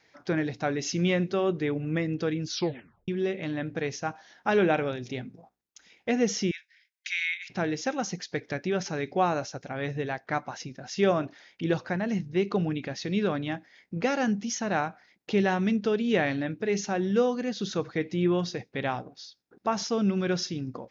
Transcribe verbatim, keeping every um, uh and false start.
en el establecimiento de un mentoring sostenible en la empresa a lo largo del tiempo. Es decir, que establecer las expectativas adecuadas a través de la capacitación y los canales de comunicación idónea garantizará que la mentoría en la empresa logre sus objetivos esperados. Paso número cinco.